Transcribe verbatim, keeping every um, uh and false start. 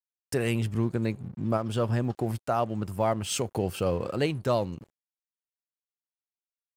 trainingsbroek en ik maak mezelf helemaal comfortabel met warme sokken of zo. Alleen dan.